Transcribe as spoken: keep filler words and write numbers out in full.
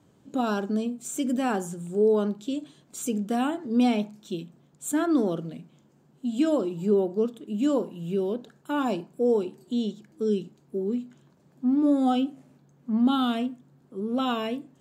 парный, всегда звонкий, всегда мягкий. Сонорный. Йо, йогурт, йо, йод, ай, ой, ий, ый, уй, мой, май, лай,